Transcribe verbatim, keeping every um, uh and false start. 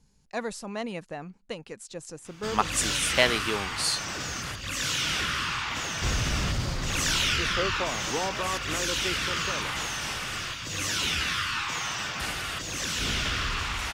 Ever so many of them think it's just a suburban. Macht sie fertig, Jungs. Robert meldet sich zum Teller.